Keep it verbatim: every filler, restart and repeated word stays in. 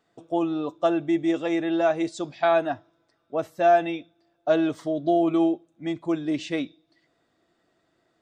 القلب بغير الله سبحانه، والثاني الفضول من كل شيء.